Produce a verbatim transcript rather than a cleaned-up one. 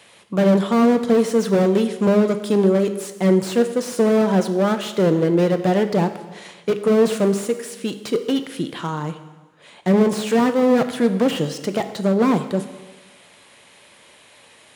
But in hollow places where leaf mold accumulates and surface soil has washed in and made a better depth, it grows from six feet to eight feet high. And when straggling up through bushes to get to the light of